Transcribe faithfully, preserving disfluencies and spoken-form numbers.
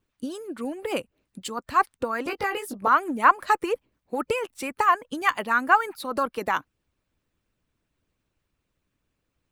ᱤᱧ ᱨᱩᱢ ᱨᱮ ᱡᱚᱛᱷᱟᱛ ᱴᱚᱭᱞᱮᱴ ᱟᱹᱨᱤᱥ ᱵᱟᱝ ᱧᱟᱢ ᱠᱷᱟᱹᱛᱤᱨ ᱦᱳᱴᱮᱞ ᱪᱮᱛᱟᱱ ᱤᱧᱟᱹᱜ ᱨᱟᱸᱜᱟᱣ ᱤᱧ ᱥᱚᱫᱚᱨ ᱠᱮᱫᱟ ᱾